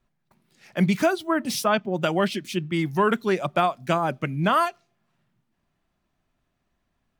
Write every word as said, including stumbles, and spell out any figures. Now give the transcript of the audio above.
And because we're discipled that worship should be vertically about God, but not